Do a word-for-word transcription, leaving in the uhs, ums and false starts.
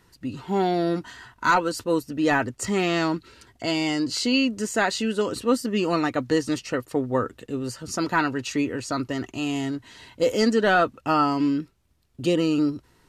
to be home. I was supposed to be out of town. And she decided she was supposed to be on like a business trip for work. It was some kind of retreat or something. And it ended up um, getting